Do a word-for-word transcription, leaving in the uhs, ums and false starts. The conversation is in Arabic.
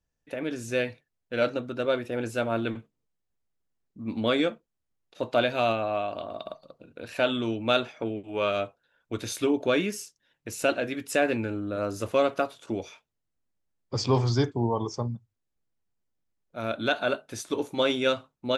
بيتعمل ازاي؟ الارنب ده بقى بيتعمل ازاي يا معلم؟ ميه، تحط عليها خل وملح و... وتسلقه كويس. السلقه دي بتساعد ان الزفاره بتاعته تروح. اسلقه في زيت ولا سمنة؟ آه لا لا، تسلقه في ميه.